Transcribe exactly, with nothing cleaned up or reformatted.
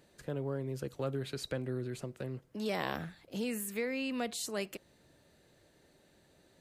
He's kind of wearing these like leather suspenders or something. Yeah, he's very much like